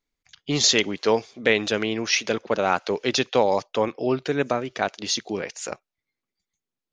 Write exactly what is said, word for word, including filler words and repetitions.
In seguito, Benjamin uscì dal quadrato e gettò Orton oltre le barricate di sicurezza.